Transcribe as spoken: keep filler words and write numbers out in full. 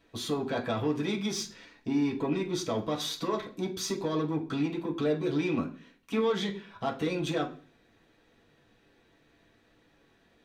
Eu sou o Cacá Rodrigues e comigo está o pastor e psicólogo clínico Kleber Lima, que hoje atende a